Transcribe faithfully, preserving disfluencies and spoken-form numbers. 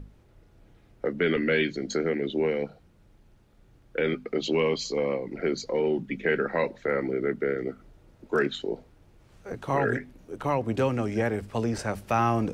have been amazing to him as well. And as well as um, his old Decatur Hawk family, they've been graceful. Uh, Carl, we, Carl, we don't know yet if police have found